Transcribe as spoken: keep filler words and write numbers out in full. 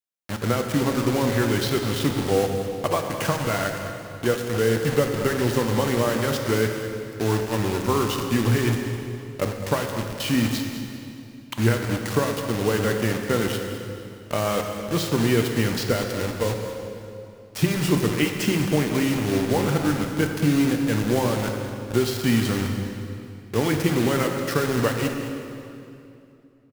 And now two hundred to one here they sit in the Super Bowl. How about the comeback yesterday? If you bet the Bengals on the money line yesterday, or on the reverse, if you laid a price with the Chiefs, you have to be crushed in the way that game finished. Uh, this is from E S P N Stats and Info. Teams with an eighteen point lead were one hundred fifteen and one this season. The only team to win up trailing by eight